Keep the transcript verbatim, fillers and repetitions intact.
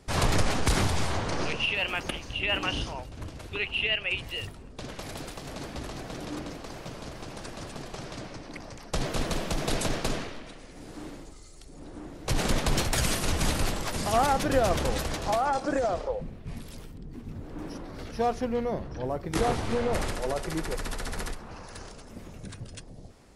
Kierma, kierma są. Które kierma idzie. Abre a pô, abre a pô. Şarjı lüno, ola kilitler lüno, ola kilitler.